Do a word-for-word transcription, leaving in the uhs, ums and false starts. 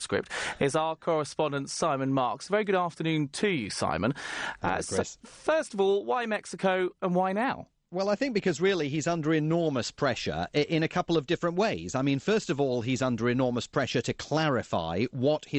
script is our correspondent Simon Marks. Very good afternoon to you, Simon. Uh, so first of all, why Mexico and why now? Well, I think because really he's under enormous pressure in a couple of different ways. I mean, first of all, he's under enormous pressure to clarify what his